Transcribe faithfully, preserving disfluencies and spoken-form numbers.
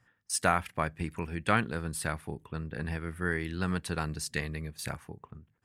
staffed by people who don't live in South Auckland and have a very limited understanding of South Auckland.